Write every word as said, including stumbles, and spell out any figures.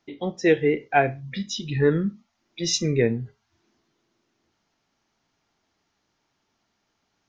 Il est enterré à Bietigheim-Bissingen.